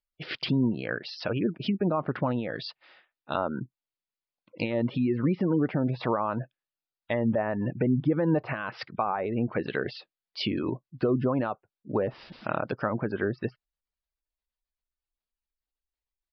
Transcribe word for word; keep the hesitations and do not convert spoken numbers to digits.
fifteen years. So he, he's been gone for twenty years. Um, and he has recently returned to Sauron and then been given the task by the Inquisitors to go join up with uh, the Crow Inquisitors, this